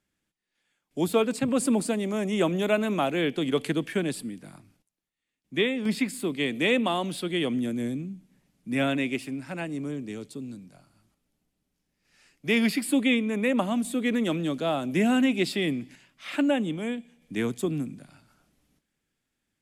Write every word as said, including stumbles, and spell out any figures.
오스왈드 챔버스 목사님은 이 염려라는 말을 또 이렇게도 표현했습니다. 내 의식 속에, 내 마음 속의 염려는 내 안에 계신 하나님을 내어 쫓는다. 내 의식 속에 있는, 내 마음 속에 있는 염려가 내 안에 계신 하나님을 내어 쫓는다.